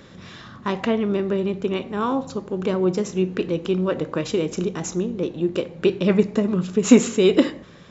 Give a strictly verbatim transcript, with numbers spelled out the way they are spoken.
I can't remember anything right now, so probably I will just repeat again what the question actually ask me that you get paid every time a phrase is said